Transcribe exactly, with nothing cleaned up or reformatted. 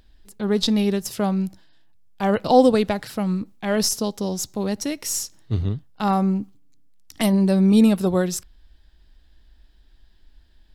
It originated from all the way back from Aristotle's Poetics. Mm-hmm. Um, and the meaning of the word is